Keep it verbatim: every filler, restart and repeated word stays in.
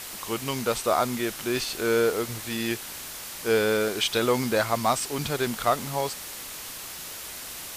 Begründung, dass da angeblich äh, irgendwie äh, Stellungen der Hamas unter dem Krankenhaus